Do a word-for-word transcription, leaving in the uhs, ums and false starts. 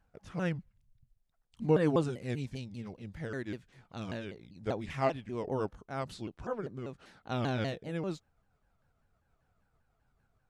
a time when it wasn't anything, you know, imperative uh, that we had to do it or an absolute permanent move, uh, and it was